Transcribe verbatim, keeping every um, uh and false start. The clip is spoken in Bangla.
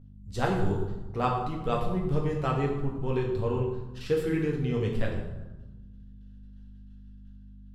যাইহোক, ক্লাবটি প্রাথমিকভাবে তাদের ফুটবলের ধরন শেফিল্ডের নিয়মে খেলে।